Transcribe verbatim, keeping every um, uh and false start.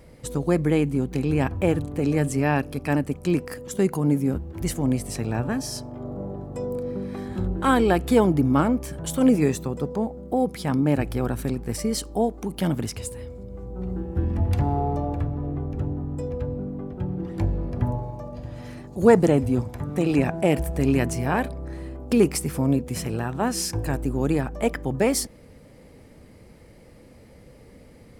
στο webradio τελεία e r t τελεία g r και κάνετε κλικ στο εικονίδιο της Φωνής της Ελλάδας, αλλά και on demand στον ίδιο ιστότοπο, όποια μέρα και ώρα θέλετε εσείς, όπου και αν βρίσκεστε. webradio τελεία e r t τελεία g r, κλικ στη Φωνή της Ελλάδας, κατηγορία εκπομπές